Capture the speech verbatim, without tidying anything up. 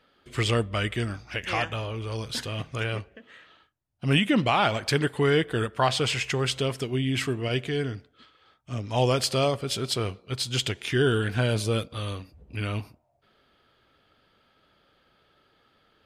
preserved bacon or heck, yeah. hot dogs, all that stuff. They have. I mean, you can buy like Tender Quick or the Processor's Choice stuff that we use for bacon and um, all that stuff. It's it's a it's just a cure and has that uh, you know.